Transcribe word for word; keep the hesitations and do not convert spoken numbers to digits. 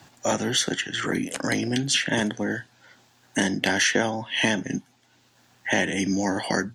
Others, such as Raymond Chandler and Dashiell Hammett, had a more hard